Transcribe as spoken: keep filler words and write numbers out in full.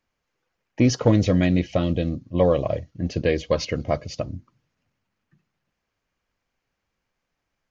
These coins are mainly found in Loralai in today's western Pakistan.